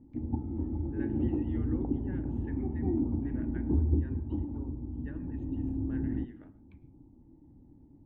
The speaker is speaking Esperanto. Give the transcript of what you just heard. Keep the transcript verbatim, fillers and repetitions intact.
La fiziologia sentempo de la agoniantino jam estis malviva.